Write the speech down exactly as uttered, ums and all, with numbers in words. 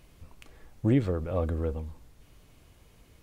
Reverb algorithm.